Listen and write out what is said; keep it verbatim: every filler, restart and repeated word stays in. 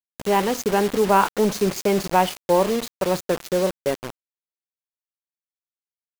Llana s'hi van trobar uns cinc-cents baix forns per l'extracció del ferro.